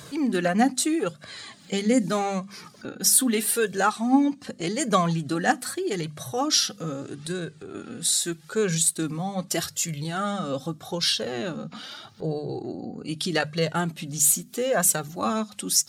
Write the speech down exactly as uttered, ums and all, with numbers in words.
de la nature. Elle est dans, euh, sous les feux de la rampe, elle est dans l'idolâtrie, elle est proche euh, de euh, ce que justement Tertullien euh, reprochait euh, au, et qu'il appelait impudicité, à savoir tout ce